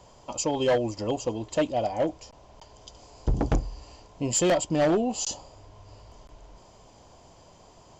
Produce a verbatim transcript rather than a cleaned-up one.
That's all the holes drilled, so we'll take that out. You can see that's my holes.